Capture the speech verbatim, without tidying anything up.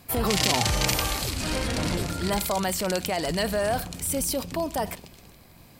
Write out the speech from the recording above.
Faire autant. L'information locale à neuf heures, c'est sur Pontac.